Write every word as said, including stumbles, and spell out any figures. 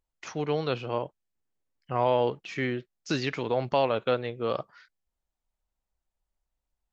初中的时候，然后去自己主动报了个那个